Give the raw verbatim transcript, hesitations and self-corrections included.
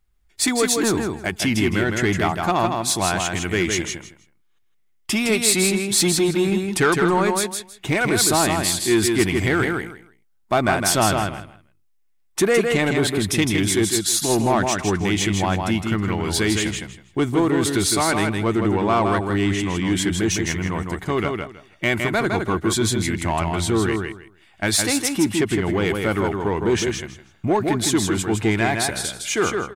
See what's, See what's new, new at T D Ameritrade dot com slash innovation. T H C, C B D, terpenoids, cannabis science is getting hairy. By Matt Simon. Today, cannabis continues its slow march toward nationwide decriminalization, with voters deciding whether to allow recreational use in Michigan and North Dakota, and for medical purposes in Utah and Missouri. As states keep chipping away at federal prohibition, more consumers will gain access, sure,